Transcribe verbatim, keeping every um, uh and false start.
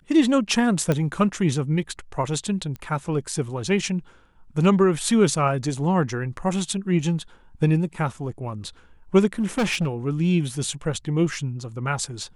It is no chance that in countries of mixed Protestant and Catholic civilization, the number of suicides is larger in Protestant regions than in the Catholic ones, where the confessional relieves the suppressed emotions of the masses.